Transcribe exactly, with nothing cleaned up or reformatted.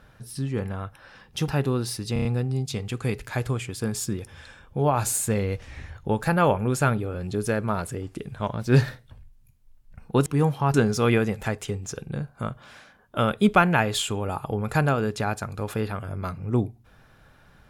资源啊，就太多的时间跟金钱就可以开拓学生视野。哇塞，我看到网络上有人就在骂这一点、哦、就是我不用花钱说有点太天真了、啊、呃，一般来说啦，我们看到的家长都非常的忙碌，